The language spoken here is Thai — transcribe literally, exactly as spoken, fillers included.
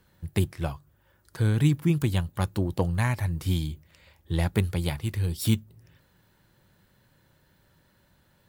ติดหรอกเธอรีบวิ่งไปยังประตูตรงหน้าทันทีและเป็นไปอย่างที่เธอคิด